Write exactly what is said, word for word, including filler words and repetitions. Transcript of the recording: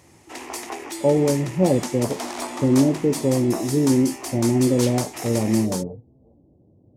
Owen Harper se mete con Rin llamándola la nueva.